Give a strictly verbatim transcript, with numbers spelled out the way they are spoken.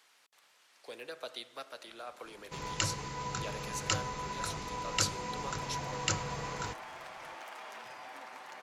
Quan era petit va patir la poliomielitis i ara que és gran li ha sortit el símptoma postpoli.